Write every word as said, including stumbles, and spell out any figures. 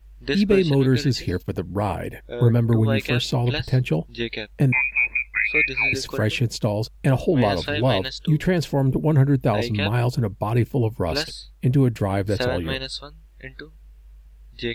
This eBay Motors is here for the ride. Uh, Remember when you first saw the potential? And so this is fresh installs and a whole lot of love, you transformed one hundred thousand miles and a body full of rust into a drive that's all yours.